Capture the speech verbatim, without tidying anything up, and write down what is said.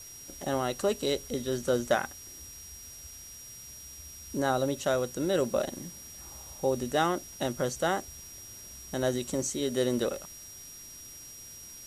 And when I click it, it just does that. Now let me try with the middle button. Hold it down and press that. And as you can see, it didn't do it.